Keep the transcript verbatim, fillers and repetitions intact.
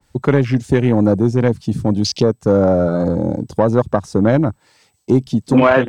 Au collège Jules Ferry, on a des élèves qui font du skate euh, trois heures par semaine et qui tombent ouais,